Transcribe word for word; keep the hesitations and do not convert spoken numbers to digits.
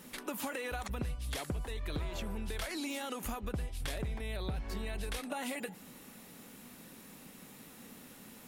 ਫੜੇ ਰੱਬ ਨੇ ਜੱਬ ਤੇ ਕਲੇਸ਼ ਹੁੰਦੇ ਵੈਲੀਆਂ ਨੂੰ ਫੱਬਦੇ ਡੈਰੀ ਨੇ ਇਲਾਚੀਆਂ ਚ ਦੰਦਾ ਹੇਠ